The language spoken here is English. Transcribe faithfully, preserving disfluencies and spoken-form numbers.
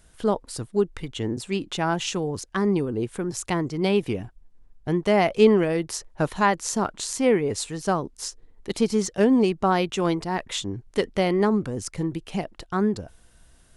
Flocks of wood pigeons reach our shores annually from Scandinavia, and their inroads have had such serious results that it is only by joint action that their numbers can be kept under.